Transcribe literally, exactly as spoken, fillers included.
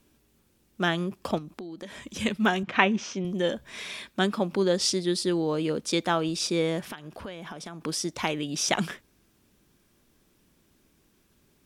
蛮恐怖的，也蛮开心的。蛮恐怖的是，就是我有接到一些反馈，好像不是太理想。